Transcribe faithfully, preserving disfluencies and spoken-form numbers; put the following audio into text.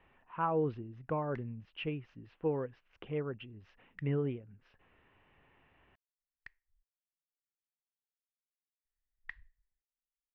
Houses, gardens, chases, forests, carriages, millions.